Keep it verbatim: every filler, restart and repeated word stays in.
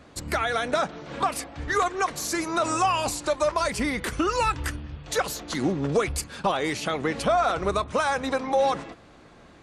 Skylander, but you have not seen the last of the mighty Cluck! Just you wait! I shall return with a plan even more